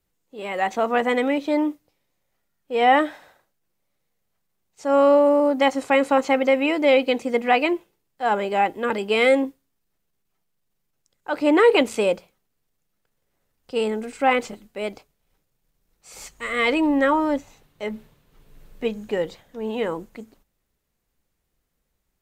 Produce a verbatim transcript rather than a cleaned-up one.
Yeah, that's all for the animation. Yeah. So that's the Final Fantasy seven review. There you can see the dragon. Oh my god, not again. Okay, now you can see it. Okay, now the transit a bit. I think now it's a bit good. I mean, you know, good.